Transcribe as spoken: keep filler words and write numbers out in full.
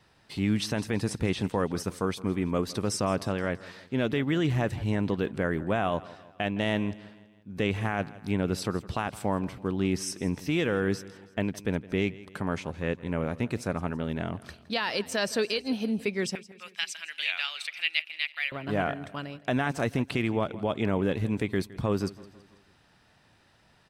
Huge sense of anticipation for it. It was the first movie most of us saw at Telluride. You know, they really have handled it very well. And then they had, you know, this sort of platformed release in theaters, and it's been a big commercial hit. You know, I think it's at one hundred million dollars now. Yeah, it's uh, so it and Hidden Figures have both passed one hundred million dollars. They're kind of neck and neck right around yeah. one hundred twenty. And that's, I think, Katie, what, what you know, that Hidden Figures poses